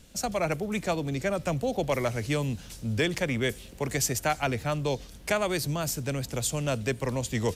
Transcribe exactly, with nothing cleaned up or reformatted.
Para República Dominicana, tampoco para la región del Caribe, porque se está alejando cada vez más de nuestra zona de pronóstico.